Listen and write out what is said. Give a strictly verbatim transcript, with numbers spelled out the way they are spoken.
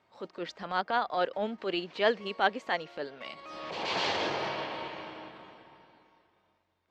खुदकुश धमाका और ओम पुरी जल्द ही पाकिस्तानी फिल्म में।